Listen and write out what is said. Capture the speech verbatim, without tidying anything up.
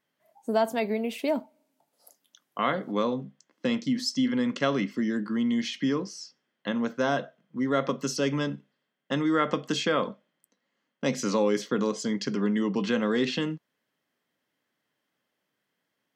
So that's my Green News spiel. All right. Well, thank you, Stephen and Kelly, for your Green News spiels. And with that, we wrap up the segment and we wrap up the show. Thanks as always for listening to The Renewable Generation.